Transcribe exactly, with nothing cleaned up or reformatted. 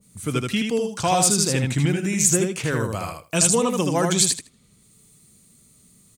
for the people, causes, and communities they care about. As one of the largest